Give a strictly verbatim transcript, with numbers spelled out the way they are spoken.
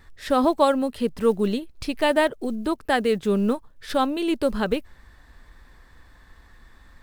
সহ কর্মক্ষেত্রগুলি ঠিকাদার উদ্যোক্তাদের জন্য সম্মিলিতভাবে